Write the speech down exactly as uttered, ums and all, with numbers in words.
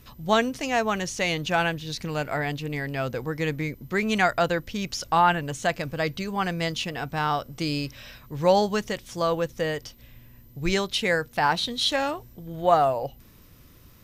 One thing I want to say, and John, I'm just going to let our engineer know that we're going to be bringing our other peeps on in a second, but I do want to mention about the Roll With It, Flow With It wheelchair fashion show. Whoa.